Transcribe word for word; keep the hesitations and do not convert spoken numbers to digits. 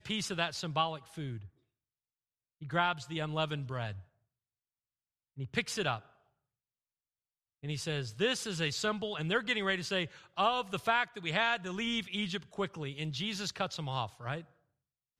piece of that symbolic food. He grabs the unleavened bread, and he picks it up. And he says, this is a symbol, and they're getting ready to say, of the fact that we had to leave Egypt quickly. And Jesus cuts them off, right?